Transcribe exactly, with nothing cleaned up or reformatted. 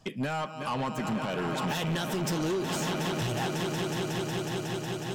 No, I want the competitors. I had nothing to lose.